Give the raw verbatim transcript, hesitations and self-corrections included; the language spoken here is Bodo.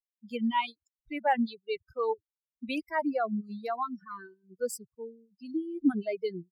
गिरनाय फ्लेभारनि ब्रेडखौ बे कारियाव नुयैयाव आंहा गोसोखौ गिलिर मोनलायदों।